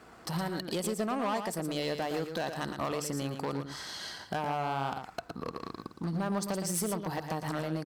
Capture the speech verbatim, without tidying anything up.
Hän, ja siis on ollut aikaisemmin jo jotain juttuja, että hän olisi niin kuin, ää, mutta mä en muista, oliko se silloin puhetta, että hän oli niin